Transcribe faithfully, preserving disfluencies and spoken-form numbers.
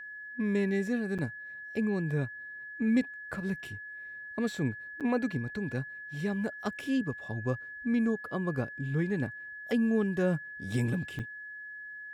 Manager ꯑꯗꯨꯅ ꯑꯩꯉꯣꯟꯗ ꯃꯤꯠ ꯈꯞꯂꯛꯈꯤ ꯑꯃꯁꯨꯡ ꯃꯗꯨꯒꯤ ꯃꯇꯨꯡꯗ ꯌꯥꯝꯅ ꯑꯀꯤꯕ ꯐꯥꯎꯕ ꯃꯤꯅꯣꯛ ꯑꯃꯒ ꯂꯣꯏꯅꯅ ꯑꯩꯉꯣꯟꯗ ꯌꯦꯡꯂꯝꯈꯤ꯫